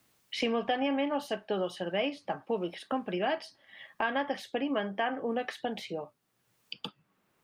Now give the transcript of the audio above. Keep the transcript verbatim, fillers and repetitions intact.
Simultàniament el sector dels serveis, tant públics com privats, ha anat experimentant una expansió.